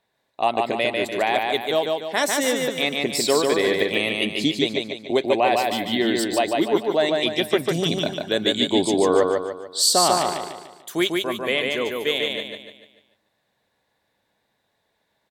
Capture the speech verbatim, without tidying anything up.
on the Commanders draft. It felt passive and conservative and in keeping with the last few years, like we were playing a different game than the Eagles were. Sigh. Tweet from Banjo Finn.